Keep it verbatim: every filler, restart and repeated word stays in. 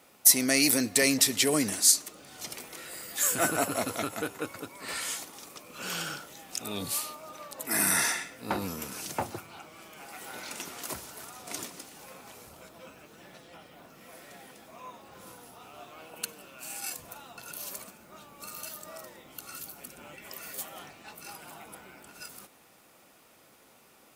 He may even deign to join us. mm. Mm.